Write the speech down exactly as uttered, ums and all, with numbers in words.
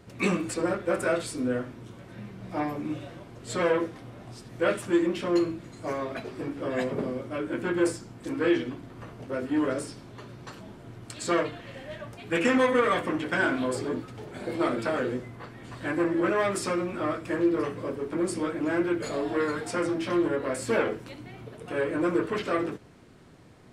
So that, that's Atchison there. Um, so that's the Incheon uh, in, uh, uh, amphibious invasion by the U S. So they came over uh, from Japan mostly, if not entirely, and then went around the southern uh, end of, of the peninsula and landed uh, where it says Incheon there by Seoul. Okay, and then they're pushed out of the